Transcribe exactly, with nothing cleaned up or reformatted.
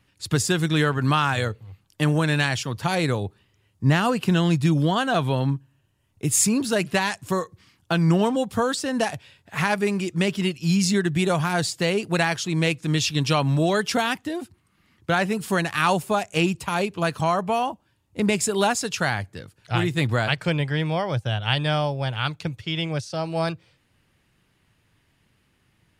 specifically Urban Meyer, and win a national title. Now he can only do one of them. It seems like that for a normal person, that having it, making it easier to beat Ohio State would actually make the Michigan job more attractive. But I think for an alpha A-type like Harbaugh, it makes it less attractive. What I, do you think, Brad? I couldn't agree more with that. I know when I'm competing with someone,